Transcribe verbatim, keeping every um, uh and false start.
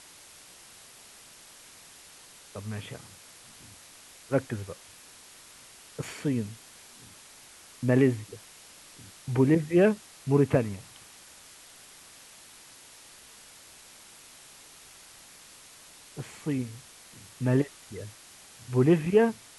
طب ماشي يا عم، ركز بقى. الصين، ماليزيا، بوليفيا، موريتانيا. الصين، ماليزيا، بوليفيا،